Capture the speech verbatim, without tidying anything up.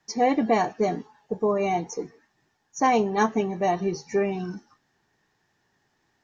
"Heard about them," the boy answered, saying nothing about his dream.